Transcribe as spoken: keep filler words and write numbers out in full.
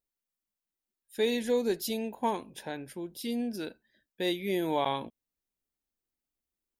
非洲的金矿产出金子被运往